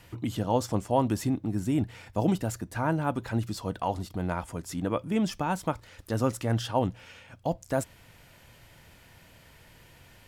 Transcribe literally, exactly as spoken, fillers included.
und mich heraus von vorn bis hinten gesehen. Warum ich das getan habe, kann ich bis heute auch nicht mehr nachvollziehen. Aber wem es Spaß macht, der soll es gern schauen. Ob das